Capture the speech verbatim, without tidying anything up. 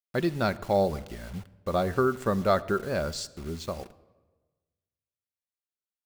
I did not call again, but I heard from Doctor S the result.